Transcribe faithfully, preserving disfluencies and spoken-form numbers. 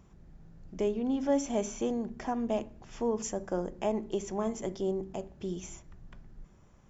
the universe has since come back full circle and is once again at peace